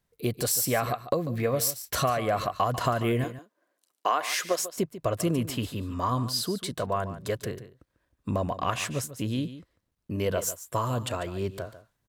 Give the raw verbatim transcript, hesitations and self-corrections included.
एतस्याः अव्यवस्थायाः आधारेण आश्वस्तिप्रतिनिधिः मां सूचितवान् यत् मम आश्वस्तिः निरस्ता जायेत।